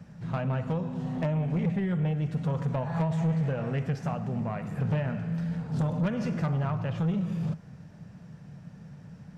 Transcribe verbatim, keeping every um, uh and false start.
Hi Michael, and we're here mainly to talk about Crossroads, the latest album by the band. So when is it coming out actually?